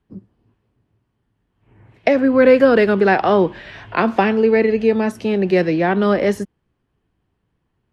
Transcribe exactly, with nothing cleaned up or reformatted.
everywhere they go, they're going to be like, oh, I'm finally ready to get my skin together. Y'all know Essence